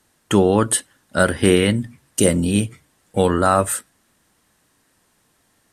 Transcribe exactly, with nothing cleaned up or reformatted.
Dod yr hen geni olaf.